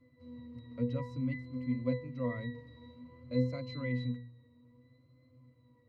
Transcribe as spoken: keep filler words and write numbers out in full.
Adjust the mix between wet and dry as saturation